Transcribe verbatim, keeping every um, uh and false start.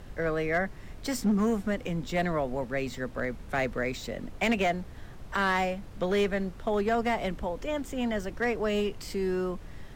earlier, just movement in general will raise your vibration. And again, I believe in pole yoga and pole dancing as a great way to